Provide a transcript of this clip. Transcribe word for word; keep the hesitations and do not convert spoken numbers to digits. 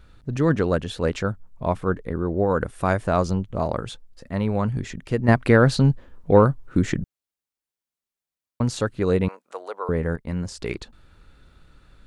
The Georgia legislature offered a reward of five thousand dollars to anyone who should kidnap Garrison or who should circulating the Liberator in the state.